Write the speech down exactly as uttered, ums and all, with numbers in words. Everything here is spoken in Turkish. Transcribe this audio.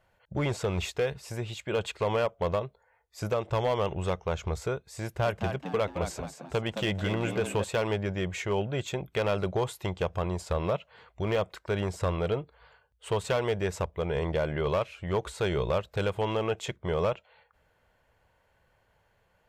Bu insanın işte size hiçbir açıklama yapmadan sizden tamamen uzaklaşması, sizi terk, terk edip bırakması. bırakması. Tabii ki günümüzde sosyal medya diye bir şey olduğu için genelde ghosting yapan insanlar, bunu yaptıkları insanların sosyal medya hesaplarını engelliyorlar, yok sayıyorlar, telefonlarına çıkmıyorlar.